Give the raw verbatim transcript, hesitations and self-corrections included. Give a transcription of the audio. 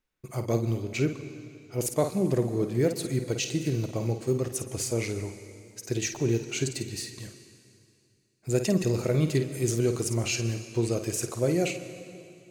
Обогнул джип, распахнул другую дверцу и почтительно помог выбраться пассажиру, старичку лет шестидесяти. Затем телохранитель извлек из машины пузатый саквояж